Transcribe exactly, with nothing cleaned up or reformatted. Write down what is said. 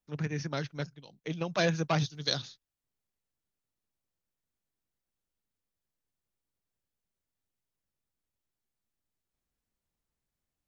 Não pertence mais que o Metagnomo. Ele não parece ser parte do universo.